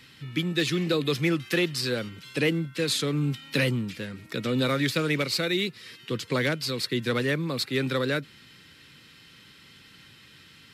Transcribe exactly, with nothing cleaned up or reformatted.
vint de juny del dos mil tretze. trenta són trenta. Catalunya Ràdio està d'aniversari, tots plegats, els que hi treballem, els que hi han treballat,